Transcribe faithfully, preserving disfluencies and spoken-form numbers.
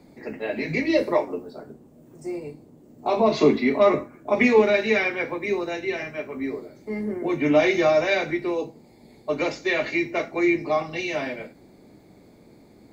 It'll give you a problem जी। अब आप सोचिए, और अभी हो रहा है जी आईएमएफ, अभी हो रहा है जी आईएमएफ, अभी हो रहा है, वो जुलाई जा रहा है, अभी तो अगस्त के आखिर तक कोई इम्कान नहीं है आईएमएफ।